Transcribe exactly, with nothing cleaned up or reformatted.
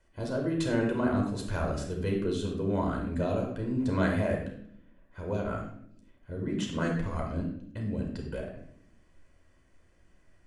As I returned to my uncle's palace, the vapors of the wine got up into my head. However, I reached my apartment and went to bed.